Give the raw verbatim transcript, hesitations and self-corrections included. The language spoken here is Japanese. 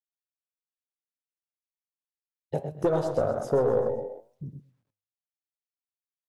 やってました。そう。